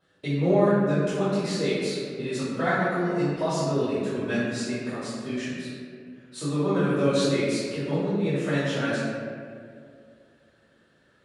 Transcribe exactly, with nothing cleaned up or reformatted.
In more than twenty states, it is a practical impossibility to amend the state constitutions, so the women of those states can only be enfranchised